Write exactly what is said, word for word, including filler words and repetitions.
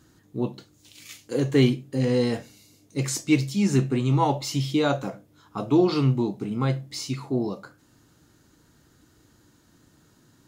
вот этой э, экспертизы принимал психиатр, а должен был принимать психолог.